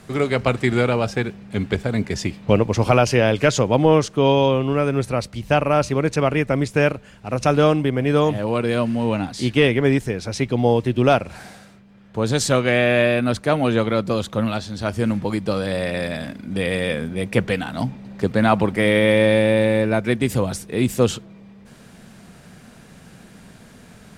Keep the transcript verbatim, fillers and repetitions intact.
Yo creo que a partir de ahora va a ser empezar en que sí. Bueno, pues ojalá sea el caso. Vamos con una de nuestras pizarras. Ibon Etxebarrieta, mister Arratsaldeon, bienvenido. Eh, Guardión, muy buenas. ¿Y qué? ¿Qué me dices? Así como titular. Pues eso, que nos quedamos yo creo todos con la sensación un poquito de, de, de qué pena, ¿no? Qué pena porque el Atleti hizo... hizo